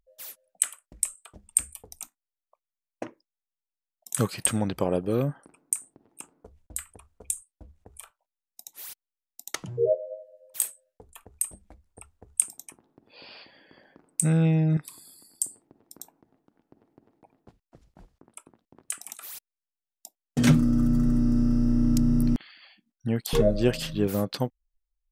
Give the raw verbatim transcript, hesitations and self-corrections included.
Ok, tout le monde est par là-bas. Hmm. Nio qui vient de dire qu'il y a vingt ans